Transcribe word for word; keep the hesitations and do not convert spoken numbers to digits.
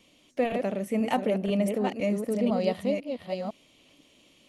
Pero recién aprendí en este, en este último viaje, Jaime,